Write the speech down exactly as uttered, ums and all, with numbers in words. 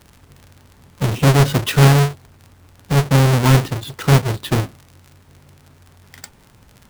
and give us a tour that we wanted to travel to.